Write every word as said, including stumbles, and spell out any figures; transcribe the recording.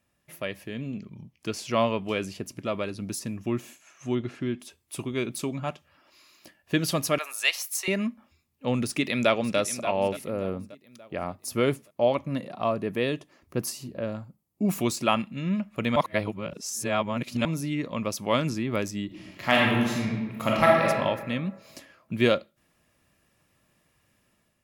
Sci-Fi-Film. Das Genre, wo er sich jetzt mittlerweile so ein bisschen wohl, wohlgefühlt zurückgezogen hat. Der Film ist von zweitausendsechzehn und es geht eben darum, es dass eben darum, auf äh, ja, zwölf Orten der Welt plötzlich äh, U F Os landen, von denen man auch gar nicht selber nicht haben sie und was wollen sie, weil sie keinen wirklichen Kontakt erstmal aufnehmen. Und wir